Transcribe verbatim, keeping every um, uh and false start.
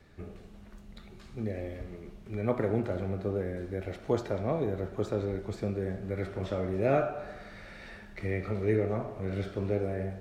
de, de no preguntas, es un momento de, de respuestas, ¿no? Y de respuestas de cuestión de, de responsabilidad, que como digo, ¿no? Es responder de,